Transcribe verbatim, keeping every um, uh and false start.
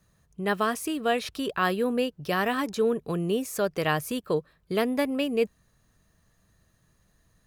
नवासी वर्ष की आयु में ग्यारह जून उन्नीस सौ तिरासी को लंदन में निधन